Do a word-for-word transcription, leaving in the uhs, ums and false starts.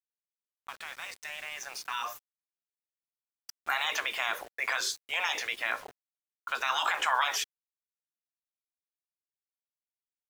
But dude, these D Ds and stuff, they need to be careful, because you need to be careful, because they're looking to arrange